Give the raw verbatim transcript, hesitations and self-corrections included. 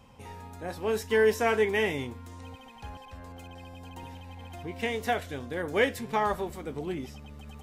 That's one scary sounding name. We can't touch them. They're way too powerful for the police.